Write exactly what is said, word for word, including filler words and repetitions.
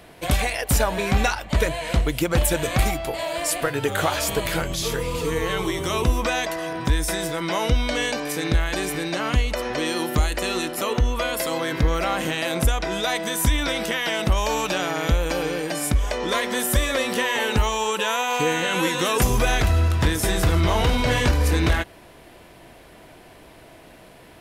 Can't tell me nothing. We give it to the people, spread it across the country. Here we go back. This is the moment. Tonight is the night. We'll fight till it's over. So we put our hands up like the ceiling can't hold us. Like the ceiling can't hold us. Here we go back. This is the moment. Tonight.